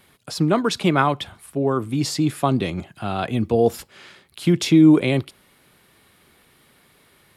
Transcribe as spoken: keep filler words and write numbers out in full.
Some numbers came out for V C funding uh, in both Q two and